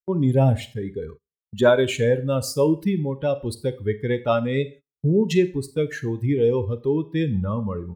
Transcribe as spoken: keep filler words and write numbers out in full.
હું નિરાશ થઈ ગયો જ્યારે શહેરના સૌથી મોટા પુસ્તક વિક્રેતાને હું જે પુસ્તક શોધી રહ્યો હતો તે ન મળ્યું.